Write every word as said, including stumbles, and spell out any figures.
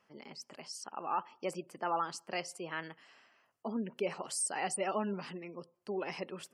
stressaavaa. Ja sitten se tavallaan stressihän on kehossa ja se on vähän niin kuin tulehdusta.